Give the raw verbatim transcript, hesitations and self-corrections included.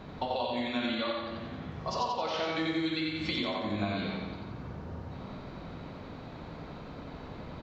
apa bűne miatt, az apa sem bűnhődik fia bűne miatt.